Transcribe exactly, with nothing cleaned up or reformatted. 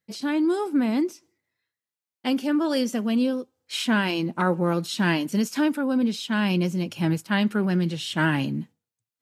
Shine movement. And Kim believes that when you shine, our world shines. And it's time for women to shine, isn't it, Kim? It's time for women to shine.